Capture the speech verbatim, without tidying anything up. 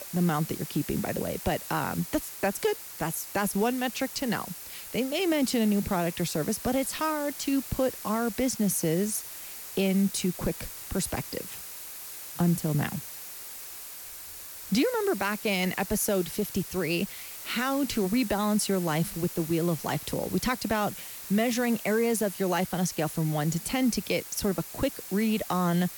the amount that you're keeping, by the way. But um, that's that's good. That's that's one metric to know. They may mention a new product or service, but it's hard to put our businesses into quick perspective until now. Do you remember back in episode fifty-three, how to rebalance your life with the Wheel of Life tool? We talked about measuring areas of your life on a scale from one to ten to get sort of a quick read on